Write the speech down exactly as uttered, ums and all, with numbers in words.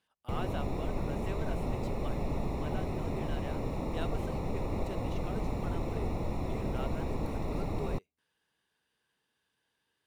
आज आपण रजेवर असल्याची माहिती मला न देणाऱ्या व्यावसायिक व्यक्तीच्या निष्काळजीपणामुळे मी रागाने गदगदतोय.